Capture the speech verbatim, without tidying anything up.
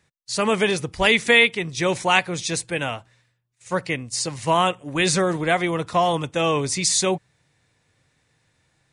Some of it is the play fake, and Joe Flacco's just been a freaking savant, wizard, whatever you want to call him at those. He's so